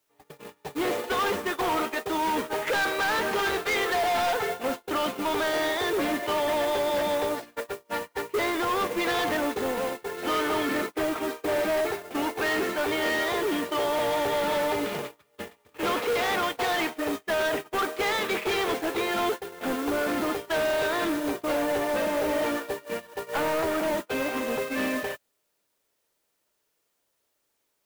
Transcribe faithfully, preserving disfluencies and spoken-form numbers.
Y estoy seguro que tú jamás olvidarás nuestros momentos. En un final de los dos, solo un reflejo será tu pensamiento. No quiero ya ni pensar por qué dijimos adiós amando tanto. Ahora quiero decir